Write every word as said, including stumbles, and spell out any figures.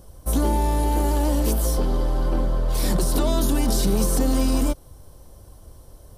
The storms we chase are leading